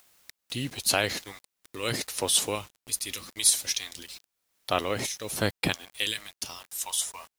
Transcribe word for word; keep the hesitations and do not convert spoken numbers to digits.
Die Bezeichnung Leuchtphosphor ist jedoch missverständlich, da Leuchtstoffe keinen elementaren Phosphor